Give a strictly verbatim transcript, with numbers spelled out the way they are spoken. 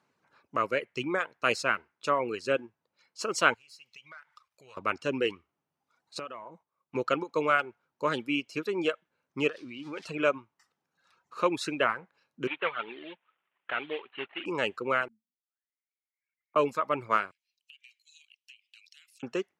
bảo vệ tính mạng tài sản cho người dân, sẵn sàng hy sinh tính mạng của bản thân mình. Do đó, một cán bộ công an có hành vi thiếu trách nhiệm như đại úy Nguyễn Thanh Lâm không xứng đáng đứng trong hàng ngũ cán bộ chiến sĩ ngành công an. Ông Phạm Văn Hòa phân tích